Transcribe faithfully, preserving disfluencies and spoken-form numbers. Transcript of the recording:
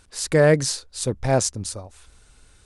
Skaggs surpassed himself.